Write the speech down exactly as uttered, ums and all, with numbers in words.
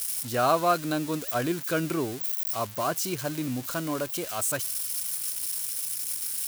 ಯಾವಾಗ್ ನಂಗೊಂದ್ ಅಳಿಲ್ ಕಂಡ್ರೂ ಆ ಬಾಚಿ ಹಲ್ಲಿನ್ ಮುಖ ನೋಡಕ್ಕೇ ಅಸಹ್ಯ.